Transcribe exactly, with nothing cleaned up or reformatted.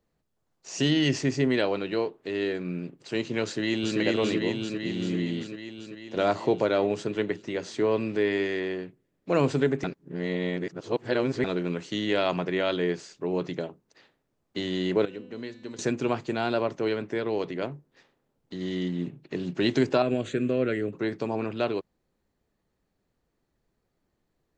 Sí, sí, sí, mira, bueno, yo eh, soy ingeniero civil Civil, mecatrónico civil, civil, civil, y civil, civil, trabajo civil. para un centro de investigación de, bueno, un centro de investigación eh, de de software, nanotecnología, materiales, robótica. Y bueno, yo, yo me, yo me centro más que nada en la parte obviamente de robótica. Y el proyecto que estábamos haciendo ahora, que es un proyecto más o menos largo,